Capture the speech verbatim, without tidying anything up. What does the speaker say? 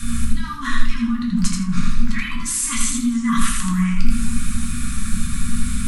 No, I wouldn't do. There ain't necessity enough for it.